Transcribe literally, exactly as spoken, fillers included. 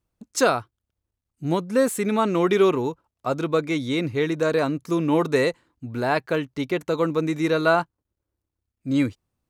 ಛ! ಮೊದ್ಲೇ ಸಿನ್ಮಾ ನೋಡಿರೋರು ಅದ್ರ್ ಬಗ್ಗೆ ಏನ್ ಹೇಳಿದಾರೆ ಅಂತ್ಲೂ ನೋಡ್ದೇ ಬ್ಲಾಕಲ್ಲ್ ಟಿಕೆಟ್ ತಗೊಂಡ್ಬಂದಿದೀರಲ ನೀವ್!